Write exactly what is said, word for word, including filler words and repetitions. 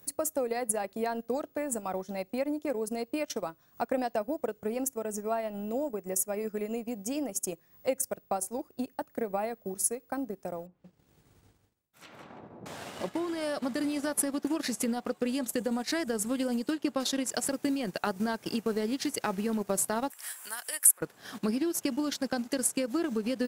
Пастаўляць за акіян торты, замарожаныя пернікі, рознае печыва. Акрамя таго, прадпрыемства развівае новы для сваёй галіны від дзейнасці, экспарт паслуг і адкрывае курсы кандытараў. Поўная мадэрнізацыя вытворчасці на прадпрыемстве «Дамачай» дазволіла не толькі пашырыць асартымент, аднак і павялічыць аб'ёмы паставак на экспарт. Магілёўскія булачна-кандытарскія вырабы ведаюць